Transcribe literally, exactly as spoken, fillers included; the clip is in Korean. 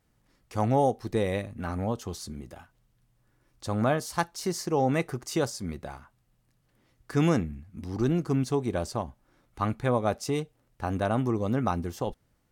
경호 부대에 나누어 줬습니다. 정말 사치스러움의 극치였습니다. 금은 무른 금속이라서 방패와 같이 단단한 물건을 만들 수 없,